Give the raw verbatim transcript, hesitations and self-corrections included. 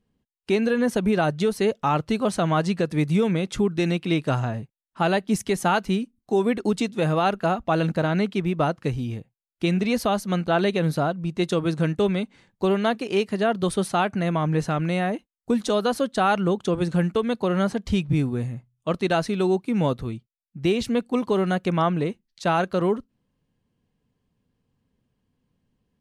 केंद्र ने सभी राज्यों से आर्थिक और सामाजिक गतिविधियों में छूट देने के लिए कहा है। हालांकि इसके साथ ही कोविड उचित व्यवहार का पालन कराने की भी बात कही है। केंद्रीय स्वास्थ्य मंत्रालय के अनुसार बीते चौबीस घंटों में कोरोना के एक हजार दो सौ साठ नए मामले सामने आए। कुल चौदह सौ चार लोग चौबीस घंटों में कोरोना से ठीक भी हुए हैं और तिरासी लोगों की मौत हुई। देश में कुल कोरोना के मामले चार करोड़